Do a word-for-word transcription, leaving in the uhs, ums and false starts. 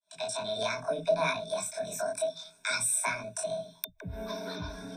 katika chaneli yako ipendayo ya Stori Zote. Asante.